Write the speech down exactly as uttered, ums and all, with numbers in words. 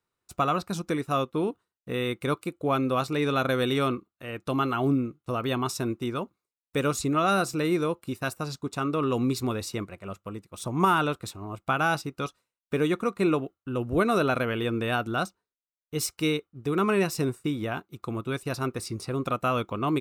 Las palabras que has utilizado tú, eh, creo que cuando has leído La Rebelión eh, toman aún todavía más sentido, pero si no la has leído, quizás estás escuchando lo mismo de siempre, que los políticos son malos, que son unos parásitos, pero yo creo que lo, lo bueno de La Rebelión de Atlas es que de una manera sencilla, y como tú decías antes, sin ser un tratado económico,